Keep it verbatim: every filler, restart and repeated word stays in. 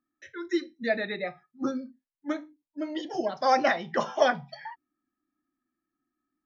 ลูกทีมเดี๋ยวเดี๋ยวเดี๋ยวมึงมึงมึงมีผัวตอนไหนก่อน